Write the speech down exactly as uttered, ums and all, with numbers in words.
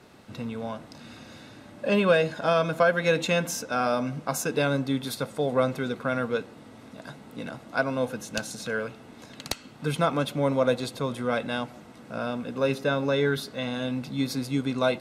continue on. Anyway, um, if I ever get a chance, um, I'll sit down and do just a full run through the printer, but yeah, you know, I don't know if it's necessarily. There's not much more than what I just told you right now. Um, it lays down layers and uses U V light